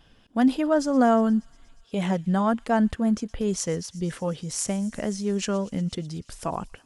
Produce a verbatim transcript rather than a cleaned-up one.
When he was alone, he had not gone twenty paces before he sank as usual into deep thought.